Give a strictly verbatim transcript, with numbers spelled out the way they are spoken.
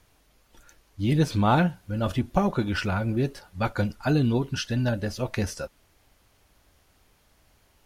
Jedes Mal, wenn auf die Pauke geschlagen wird, wackeln alle Notenständer des Orchesters.